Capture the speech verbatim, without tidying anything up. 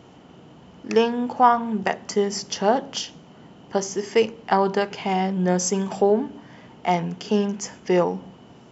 Leng Kwang Baptist Church, Pacific Elder Care Nursing Home and Kent Vale